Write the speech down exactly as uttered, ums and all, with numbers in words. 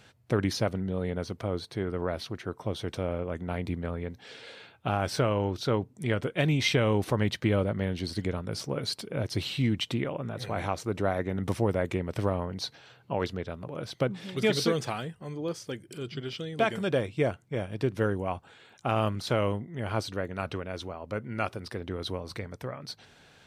thirty-seven million as opposed to the rest, which are closer to like ninety million. Uh, so, so, you know, the, any show from H B O that manages to get on this list, that's a huge deal. And that's why House of the Dragon, and before that Game of Thrones, always made it on the list. But was Game know, of so, Thrones high on the list, like uh, traditionally? Back like in a, the day, yeah. Yeah, it did very well. Um, so, you know, House of the Dragon not doing as well, but nothing's going to do as well as Game of Thrones.